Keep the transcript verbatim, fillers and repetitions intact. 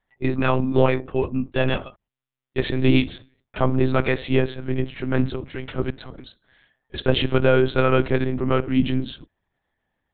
is now more important than ever. Yes, indeed, companies like S E S have been instrumental during COVID times, especially for those that are located in remote regions